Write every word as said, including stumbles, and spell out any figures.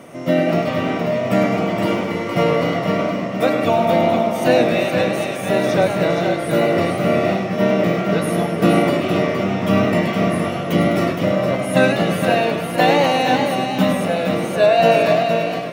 Peut-on s'aimer si chacun de son côté? Se, se, se